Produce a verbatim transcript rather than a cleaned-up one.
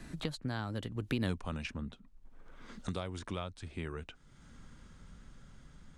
just now that it would be no punishment, and I was glad to hear it.